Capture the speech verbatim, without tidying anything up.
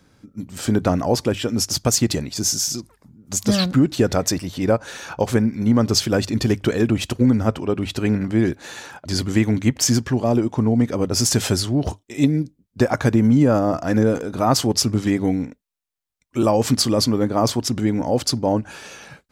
findet da ein Ausgleich statt. Das, das passiert ja nicht. Das ist Das, das ja. spürt ja tatsächlich jeder, auch wenn niemand das vielleicht intellektuell durchdrungen hat oder durchdringen will. Diese Bewegung gibt's, diese plurale Ökonomik, aber das ist der Versuch, in der Academia eine Graswurzelbewegung laufen zu lassen oder eine Graswurzelbewegung aufzubauen,